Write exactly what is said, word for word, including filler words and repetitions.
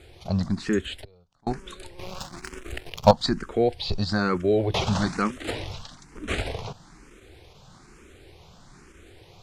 and you can search the corpse. Opposite the corpse is a wall which you can hide down.